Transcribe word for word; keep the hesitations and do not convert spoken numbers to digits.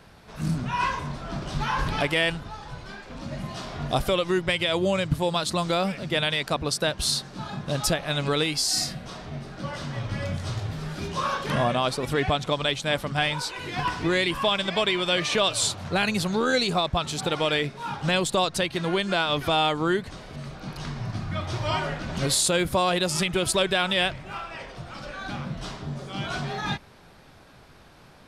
Again, I feel that Rug may get a warning before much longer. Again, only a couple of steps, then tech and then release. Oh, nice little three-punch combination there from Haynes. Really finding the body with those shots, landing some really hard punches to the body. They'll start taking the wind out of uh, Rug. As so far, he doesn't seem to have slowed down yet.